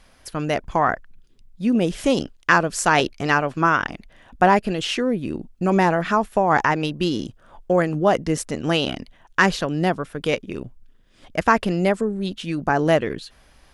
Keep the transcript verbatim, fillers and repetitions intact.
from that part. You may think out of sight and out of mind, but I can assure you, no matter how far I may be or in what distant land, I shall never forget you. If I can never reach you by letters,